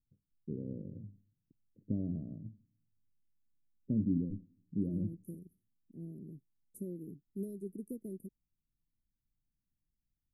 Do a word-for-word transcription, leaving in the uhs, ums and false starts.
pero estaba tranquilo, Ah, digamos. ok. Ah, bueno, chévere. No, yo creo que acá en